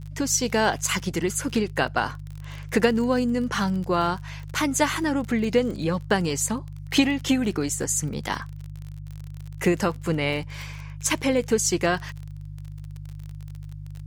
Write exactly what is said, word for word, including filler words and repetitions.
토씨가 자기들을 속일까봐 그가 누워있는 방과 판자 하나로 분리된 옆방에서 귀를 기울이고 있었습니다. 그 덕분에 차펠레토 씨가